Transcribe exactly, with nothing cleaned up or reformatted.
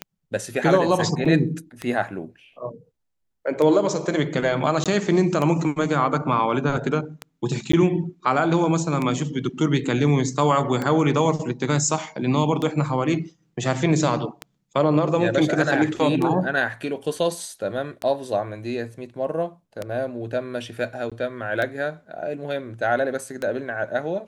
بس في كده حالات والله بسطتني. اتسجلت فيها حلول. آه. انت والله بسطتني بالكلام. انا شايف ان انت، انا ممكن ما اجي اقعدك مع والدها كده وتحكي له، على الاقل هو مثلا لما يشوف الدكتور بيكلمه يستوعب ويحاول يدور في الاتجاه الصح، لان هو برضو احنا حواليه مش عارفين نساعده. فانا النهارده يا ممكن باشا كده انا اخليك تقعد هحكي له، معاه. انا هحكي له قصص تمام افظع من ديت مية مره تمام، وتم شفائها وتم علاجها. المهم تعالى لي بس كده قابلني على القهوه